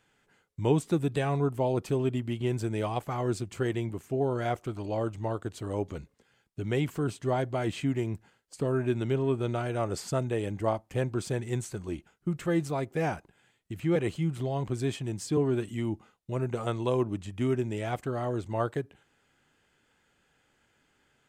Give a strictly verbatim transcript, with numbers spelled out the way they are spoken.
Most of the downward volatility begins in the off hours of trading before or after the large markets are open. The May first drive-by shooting started in the middle of the night on a Sunday and dropped ten percent instantly. Who trades like that? If you had a huge long position in silver that you wanted to unload, would you do it in the after-hours market?